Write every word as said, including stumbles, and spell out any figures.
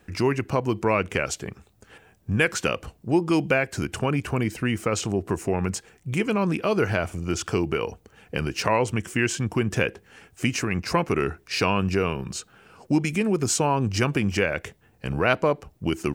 Georgia Public Broadcasting. Next up, we'll go back to the twenty twenty-three festival performance given on the other half of this co-bill, and the Charles McPherson Quintet, featuring trumpeter Sean Jones. We'll begin with the song Jumping Jack and wrap up with the